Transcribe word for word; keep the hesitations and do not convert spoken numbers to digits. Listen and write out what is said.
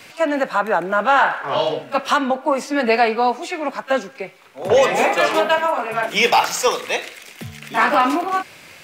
했는데 밥이 왔나 봐. 어. 그러니까 밥 먹고 있으면 내가 이거 후식으로 갖다 줄게. 오, 진짜로? 이게 맛있어 근데? 나도 안 먹어.